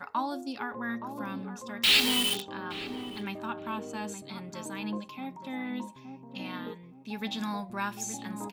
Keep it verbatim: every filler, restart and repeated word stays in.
all of the artwork from start to finish, um, and my thought process in designing the characters, and the original roughs and